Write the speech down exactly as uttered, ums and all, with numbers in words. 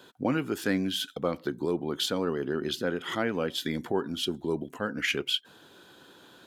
One of the things about the Global Accelerator is that it highlights the importance of global partnerships.